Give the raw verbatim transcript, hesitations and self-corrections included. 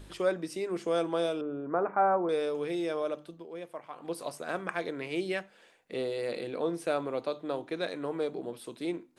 شويه البسين وشويه الميه المالحه و- وهي ولا بتطبخ وهي فرحانه. بص اصل اهم حاجه ان هي آه، الانثى مراتاتنا وكده ان هم يبقوا مبسوطين.